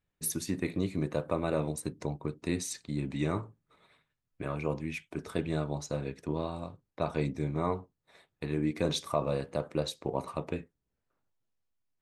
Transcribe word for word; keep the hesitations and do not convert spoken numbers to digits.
soucis techniques, mais t'as pas mal avancé de ton côté, ce qui est bien. Mais aujourd'hui, je peux très bien avancer avec toi. Pareil demain. Et le week-end, je travaille à ta place pour rattraper.